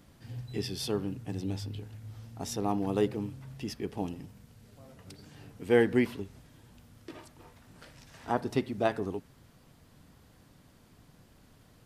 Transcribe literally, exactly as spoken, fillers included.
is his servant and his messenger. Assalamu alaikum, peace be upon you. Very briefly, I have to take you back a little.